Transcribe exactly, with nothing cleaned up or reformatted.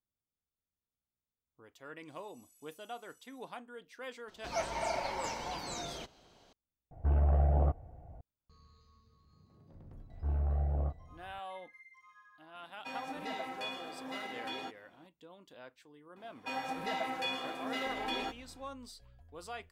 returning home with another two hundred treasure to add to our coffers. Now, uh, how, how many levels are there here? I don't actually remember. Are, are there only these ones? Was I